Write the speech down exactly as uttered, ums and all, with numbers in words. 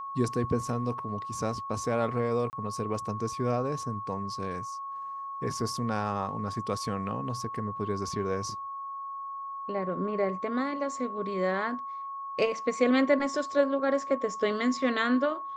Yo estoy pensando como quizás pasear alrededor, conocer bastantes ciudades, entonces eso es una, una situación, ¿no? No sé qué me podrías decir de eso. Claro, mira, el tema de la seguridad, especialmente en estos tres lugares que te estoy mencionando.